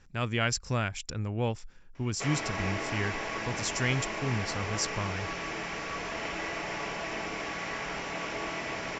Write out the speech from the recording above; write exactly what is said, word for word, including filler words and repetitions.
Now the eyes clashed, and the wolf, who was used to being feared, felt a strange coolness on his spine.